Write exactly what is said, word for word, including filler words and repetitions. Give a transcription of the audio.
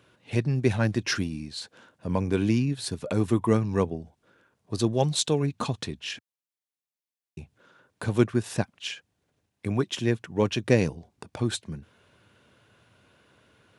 Hidden behind the trees, among the leaves of overgrown rubble, was a one-storey cottage covered with thatch, in which lived Roger Gale, the postman.